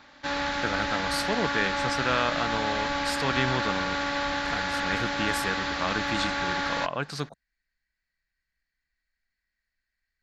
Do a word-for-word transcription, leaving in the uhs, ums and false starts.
だからなんかあのソロでひたすらあのストーリーモードのなんですかね エフピーエス やるとか アールピージー というよりかは割とそこ